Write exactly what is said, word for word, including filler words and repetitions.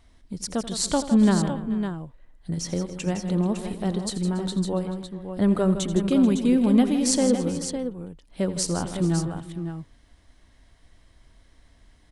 It's got to stop now. now. And as Hale dragged him off, he added to the mountain boy, and I'm going to begin with you whenever you say the word. Hale was laughing now.